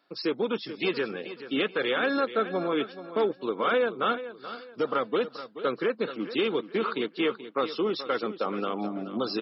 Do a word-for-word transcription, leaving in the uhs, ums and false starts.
все будуть введены. И это реально, так бы мовить, паўплывае на дабрабыт конкретных людей, вот тых, якія працуюць, скажем, там, на